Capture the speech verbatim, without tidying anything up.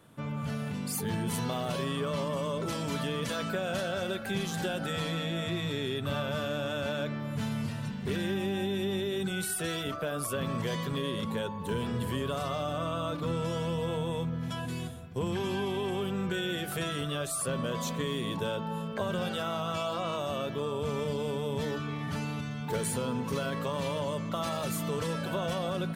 Szűz Mária úgy énekel kisdedének, én is szépen zengek néked, gyöngyvirágom. Huny fényes szemecskédet, aranyágom. Köszöntlek a pásztorok val